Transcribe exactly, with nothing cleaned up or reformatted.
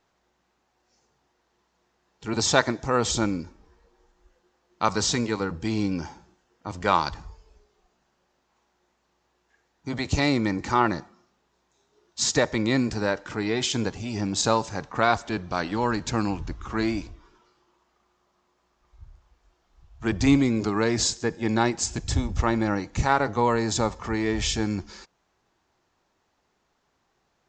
through the second person of the singular being of God, who became incarnate, stepping into that creation that he himself had crafted by your eternal decree, redeeming the race that unites the two primary categories of creation,